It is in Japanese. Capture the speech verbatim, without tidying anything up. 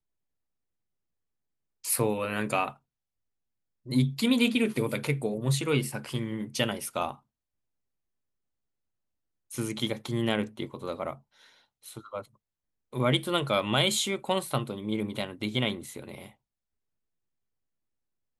そう、なんか、一気見できるってことは結構面白い作品じゃないですか。続きが気になるっていうことだから。それは、割となんか毎週コンスタントに見るみたいなのできないんですよね。